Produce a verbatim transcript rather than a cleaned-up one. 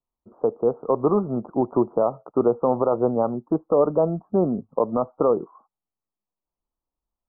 przecież odróżnić uczucia, które są wrażeniami czysto organicznymi, od nastrojów.